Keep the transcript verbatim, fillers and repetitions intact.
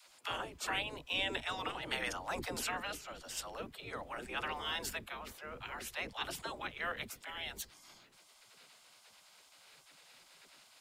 by train in Illinois, maybe the Lincoln Service or the Saluki or one of the other lines that goes through our state. Let us know what your experience